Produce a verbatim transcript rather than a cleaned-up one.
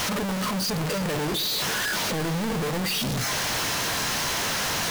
département français de Calvados, dans le bourg de Rouchy.